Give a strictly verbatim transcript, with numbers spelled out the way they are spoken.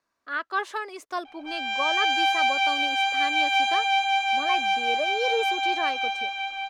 आकर्षण स्थल पुग्ने गलत दिशा बताउने स्थानीयसित मलाई धेरै रिस उठिरहेको थियो।